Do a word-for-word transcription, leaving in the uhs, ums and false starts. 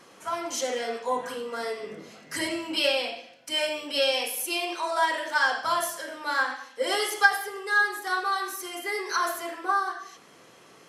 Қанжырын оқимын, күн бе, түн бе, сен оларға бас ұрма, өз басыңнан заман сөзін асырма.